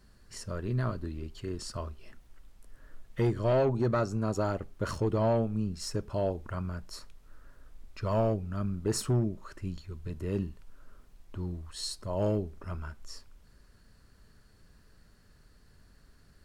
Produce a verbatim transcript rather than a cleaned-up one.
ایساری نود و یک سایه. ای غایب از نظر به خدا می سپارمت، جانم بسوختی و به دل دوست دارمت.